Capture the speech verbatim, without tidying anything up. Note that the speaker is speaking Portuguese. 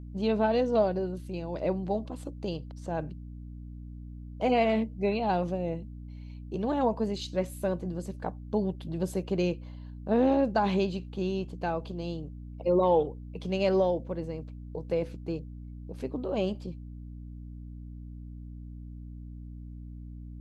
Dia várias horas, assim, é um é um bom passatempo, sabe? É, ganhava, é. E não é uma coisa estressante de você ficar puto, de você querer ah, dar rage quit e tal, que nem é LOL, que nem é LOL, por exemplo, ou T F T. Eu fico doente.